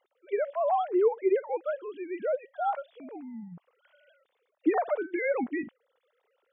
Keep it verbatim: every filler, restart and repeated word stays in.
queria falar e eu queria contar, inclusive, já de cara, assim. Queria fazer primeiro um vídeo